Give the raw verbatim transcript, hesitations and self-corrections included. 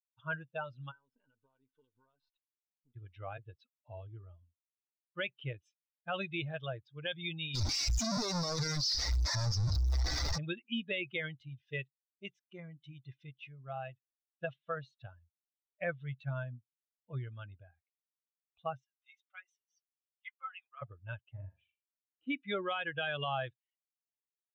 one hundred thousand miles and a body full of rust into a drive that's all your own. Brake kits, L E D headlights, whatever you need. eBay Motors has it. And with eBay Guaranteed Fit, it's guaranteed to fit your ride the first time, every time, or your money back. Plus, at these prices, you're burning rubber, not cash. Keep your ride or die alive